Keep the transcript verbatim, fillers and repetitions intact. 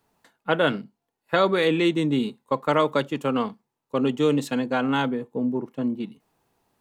aɗan hewɓe e leydi ndi ko karaw kaccitono kono joni Sénégal naaɓe ko mburu tan jiɗi